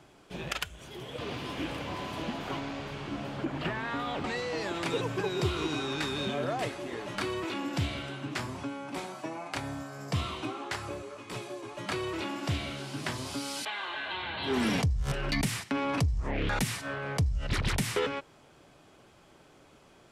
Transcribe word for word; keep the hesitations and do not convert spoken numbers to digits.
Down in the hood. All right, here.